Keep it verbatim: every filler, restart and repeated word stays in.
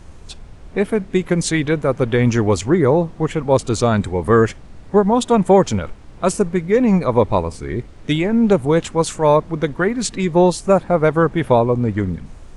If it be conceded that the danger was real, which it was designed to avert, were most unfortunate, as the beginning of a policy, the end of which was fraught with the greatest evils that have ever befallen the Union.